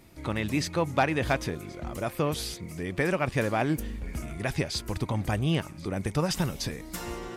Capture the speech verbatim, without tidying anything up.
con el disco Bury the Hatchet. Abrazos de Pedro García de Val y gracias por tu compañía durante toda esta noche.